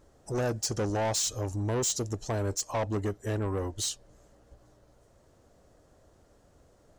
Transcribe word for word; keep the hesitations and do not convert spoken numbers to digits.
led to the loss of most of the planet's obligate anaerobes.